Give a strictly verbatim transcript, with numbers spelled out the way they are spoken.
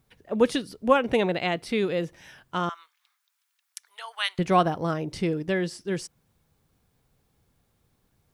Which is one thing I'm going to add too is um, know when to draw that line too. There's there's